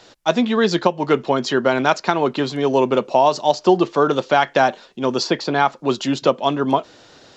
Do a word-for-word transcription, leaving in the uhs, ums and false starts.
I think you raised a couple good points here, Ben, and that's kind of what gives me a little bit of pause. I'll still defer to the fact that, you know, the six and a half was juiced up under money.